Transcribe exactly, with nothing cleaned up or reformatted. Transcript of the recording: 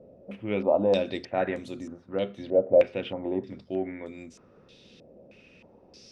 früher so alle, halt, klar, die haben so dieses Rap, dieses Rap-Lifestyle schon gelebt mit Drogen und